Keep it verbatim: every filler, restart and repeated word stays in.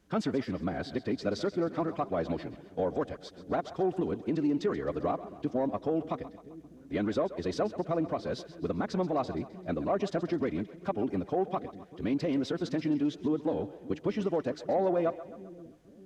Conservation of mass dictates that a circular counterclockwise motion, or vortex, wraps cold fluid into the interior of the drop to form a cold pocket. The end result is a self-propelling process with a maximum velocity and the largest temperature gradient coupled in the cold pocket to maintain the surface tension-induced fluid flow, which pushes the vortex all the way up